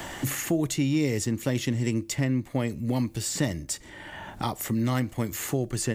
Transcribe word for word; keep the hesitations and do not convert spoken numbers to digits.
forty years, inflation hitting ten point one percent, up from nine point four percent